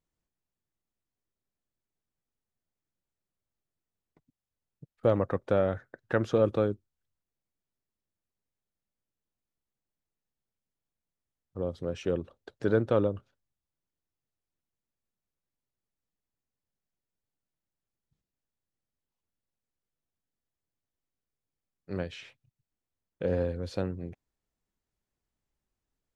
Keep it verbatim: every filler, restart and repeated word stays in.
فاهمك. بتاع كام سؤال طيب؟ خلاص ماشي، يلا تبتدي انت ولا انا؟ ماشي. آه مثلا